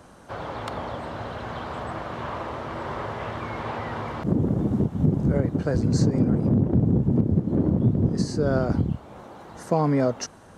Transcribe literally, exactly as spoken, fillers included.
Very pleasant scenery. This uh, farmyard